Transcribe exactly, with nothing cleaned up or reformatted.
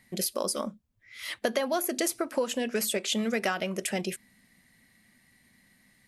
disposal. But there was a disproportionate restriction regarding the twenty